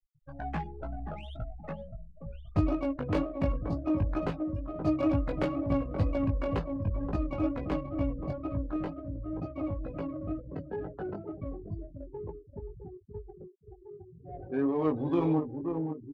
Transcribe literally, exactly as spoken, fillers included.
এইভাবে ভূতের মধ্যে ভূতের মধ্যে